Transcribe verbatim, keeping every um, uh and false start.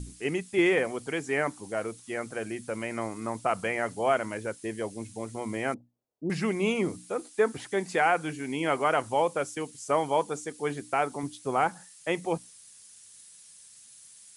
M T é outro exemplo, garoto que entra ali também não não tá bem agora, mas já teve alguns bons momentos. O Juninho, tanto tempo escanteado, o Juninho agora volta a ser opção, volta a ser cogitado como titular. É importante